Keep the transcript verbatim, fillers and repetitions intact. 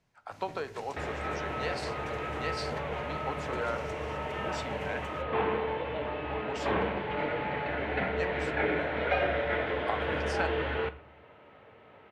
A toto je to otcovstvo, že dnes, dnes my otcovia musíme, musíme, nemusíme, ale chceme.